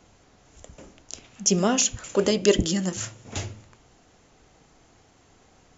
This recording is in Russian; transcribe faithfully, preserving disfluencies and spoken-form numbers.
димаш кудайбергенов